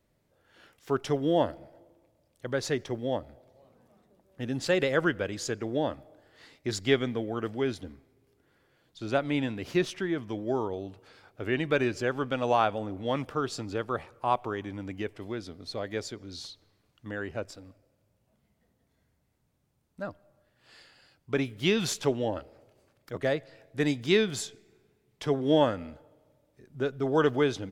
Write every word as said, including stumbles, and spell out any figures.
For to one, everybody say to one. He didn't say to everybody, he said to one, is given the word of wisdom. So does that mean in the history of the world, of anybody that's ever been alive, only one person's ever operated in the gift of wisdom? So I guess it was Mary Hudson. No. But he gives to one, okay? Then he gives to one the, the word of wisdom.